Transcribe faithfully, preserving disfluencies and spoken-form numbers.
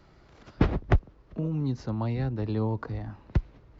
умница моя далекая